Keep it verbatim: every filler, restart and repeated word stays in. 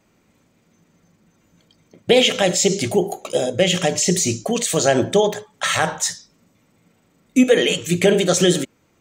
Welche Qais Sibsi kurz vor seinem Tod hat überlegt, wie können wir das lösen.